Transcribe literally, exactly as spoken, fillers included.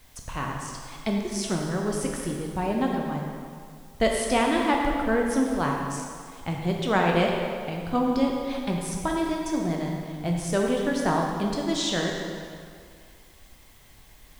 passed, and this rumor was succeeded by another one, that Stana had procured some flax, and had dried it, and combed it, and spun it into linen, and sewed it herself into the shirt